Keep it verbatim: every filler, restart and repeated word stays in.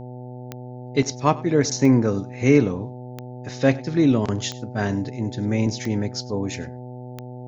Its popular single "Halo" effectively launched the band into mainstream exposure.